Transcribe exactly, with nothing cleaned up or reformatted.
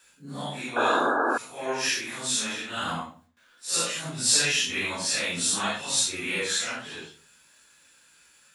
not be well, or it should be consummated now. Such compensation being obtained as might possibly be extracted.